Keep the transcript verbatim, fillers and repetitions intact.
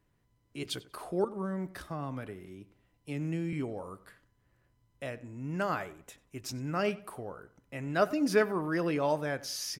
It's a courtroom comedy in New York at night. It's night court. And nothing's ever really all that